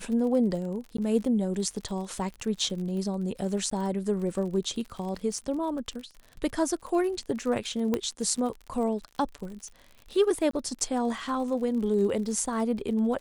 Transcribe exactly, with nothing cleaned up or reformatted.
from the window, he made them notice the tall factory chimneys on the other side of the river, which he called his thermometers, because according to the direction in which the smoke curled upwards, he was able to tell how the wind blew and decided in what